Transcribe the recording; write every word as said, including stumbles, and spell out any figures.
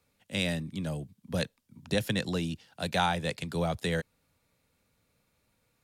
And, you know, but definitely a guy that can go out there